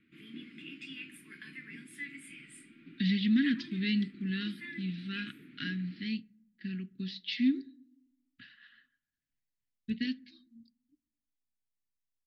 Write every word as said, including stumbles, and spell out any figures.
J'ai du mal à trouver une couleur qui va avec le costume. Peut-être